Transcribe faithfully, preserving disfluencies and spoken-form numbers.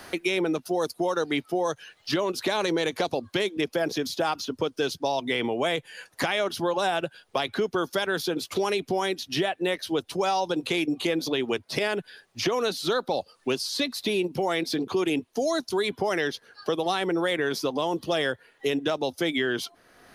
game in the fourth quarter before Jones County made a couple big defensive stops to put this ball game away. Coyotes were led by Cooper Fedderson's twenty points, Jet Nix with twelve, and Caden Kinsley with ten. Jonas Zerpel with sixteen points, including four three-pointers for the Lyman Raiders, the lone player in double figures